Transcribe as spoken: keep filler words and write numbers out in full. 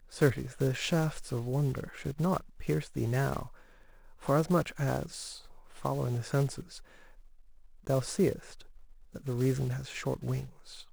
Certes, the shafts of wonder should not pierce thee now, forasmuch as, following the senses, thou seest that the reason has short wings.